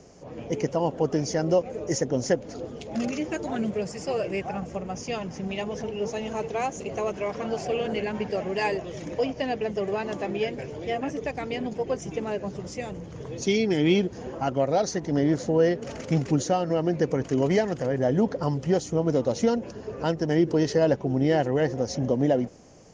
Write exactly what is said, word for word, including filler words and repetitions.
es que estamos potenciando ese concepto. Miguel está como en un proceso de transformación. Si miramos los años atrás, estaba trabajando solo en el ámbito rural. Hoy está en la planta urbana también y además está cambiando un poco el sistema de construcción. Sí, Mevir, acordarse que Mevir fue impulsado nuevamente por este gobierno a través de la L U C, amplió su número de dotación. Antes Mevir podía llegar a las comunidades rurales hasta cinco mil habitantes.